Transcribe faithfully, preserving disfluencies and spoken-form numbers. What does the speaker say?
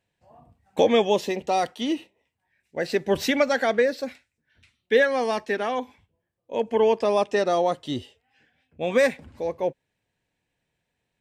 Como eu vou sentar aqui, vai ser por cima da cabeça, pela lateral ou por outra lateral aqui. Vamos ver? Colocar o